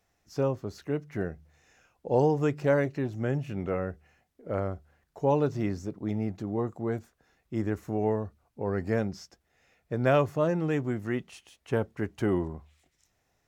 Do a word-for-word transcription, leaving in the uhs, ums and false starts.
itself a scripture. All the characters mentioned are uh, qualities that we need to work with, either for or against. And now finally we've reached chapter two.